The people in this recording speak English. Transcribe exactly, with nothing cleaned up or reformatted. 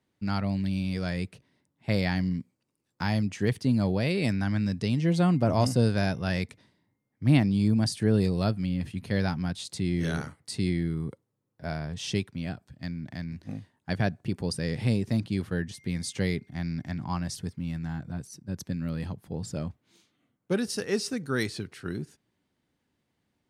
not only like, hey, I'm I'm drifting away and I'm in the danger zone, but mm-hmm. also that like, man, you must really love me if you care that much to yeah. to uh, shake me up. And and mm-hmm. I've had people say, hey, thank you for just being straight and, and honest with me, and that that's that's been really helpful. So, but it's it's the grace of truth.